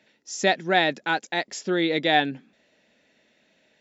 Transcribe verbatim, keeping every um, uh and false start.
Set red at x three again.